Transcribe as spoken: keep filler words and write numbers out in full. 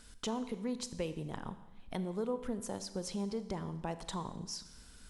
John could reach the baby now, and the little princess was handed down by the tongs.